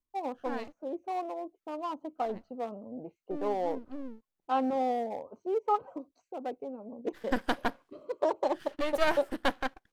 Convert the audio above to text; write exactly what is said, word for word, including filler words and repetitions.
もう、そのはい。水槽の大きさは世界はい。一番なんですけうんうど、んうん。あの、水槽の大きさだけなので。え、じゃあ